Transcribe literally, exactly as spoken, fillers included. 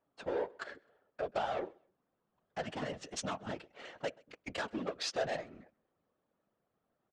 talk about, and again, it's, it's not like, like, Gavin looks stunning,